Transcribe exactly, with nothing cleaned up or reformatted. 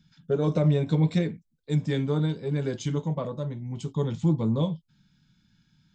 Pero también como que entiendo en el, en el hecho y lo comparo también mucho con el fútbol, ¿no?